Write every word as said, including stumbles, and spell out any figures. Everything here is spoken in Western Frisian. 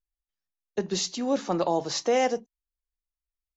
It bestjoer fan de Alvestêde